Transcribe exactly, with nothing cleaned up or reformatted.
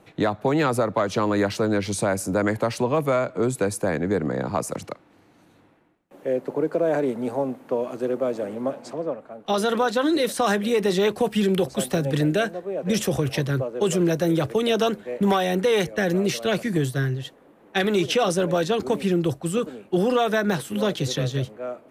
Yaponiya Azərbaycanla yaşlı enerji sahəsində əməkdaşlığa və öz dəstəyini verməyə hazırdır. Azərbaycanın ev sahibliyi edəcəyi COP iyirmi doqquz tədbirində bir çox ölkədən, o cümlədən Yaponiyadan nümayəndə heyətlərinin iştirakı gözlənilir. Əminik ki, Azərbaycan COP iyirmi doqquzu uğurla və məhsuldar keçirəcək.